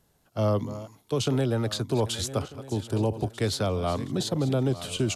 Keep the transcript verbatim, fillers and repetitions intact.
Toisen neljänneksen tuloksista kuultiin loppukesällä. Missä mennään nyt syys